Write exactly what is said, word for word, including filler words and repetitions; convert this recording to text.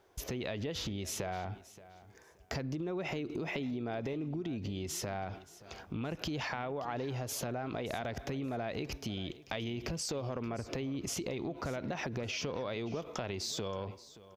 stay ajashiisa kadibna waxay waxay yimaadeen gurigiisa markii Xaawo calayha salaam ay aragtay malaa'igtii ayay ka soo hormartay si ay u kala dhax gasho oo ay uga qariso